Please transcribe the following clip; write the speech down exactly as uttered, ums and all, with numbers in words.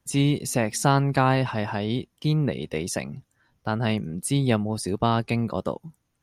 知石山街係喺堅尼地城，但係唔知有冇小巴經嗰度